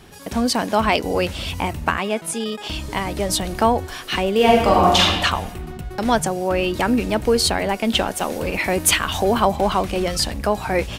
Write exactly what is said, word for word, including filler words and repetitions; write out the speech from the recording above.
通常都係會誒擺一支誒潤唇膏喺呢一個床頭，咁我就會飲完一杯水啦，跟住我就會去搽好厚好厚嘅潤唇膏去